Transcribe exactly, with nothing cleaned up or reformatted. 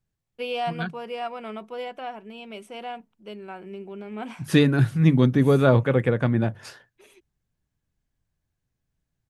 podría- no podría, bueno, no podría trabajar ni de mesera de la, ninguna mala. Sí, no, ningún tipo de trabajo que requiera caminar.